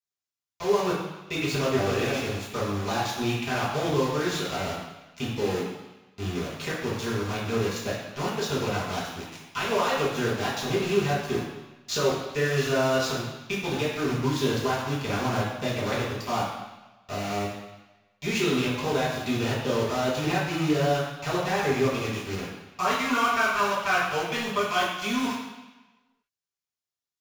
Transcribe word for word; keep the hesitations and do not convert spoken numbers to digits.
Along with maybe some other variations from last week, kind of holdovers. Uh, people, the uh, careful observer might notice that no episode went out last week. I know I've observed that, so maybe you have too. So there's uh, some people to get through who boosted us last week, and I want to thank it right at the top. Uh, usually we have Kodak to do that, though. Uh, do you have the uh, helipad, or do you want me to just do it? I do not have helipad open, but I do